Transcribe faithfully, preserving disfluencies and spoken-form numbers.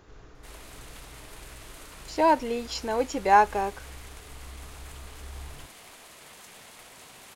все отлично у тебя как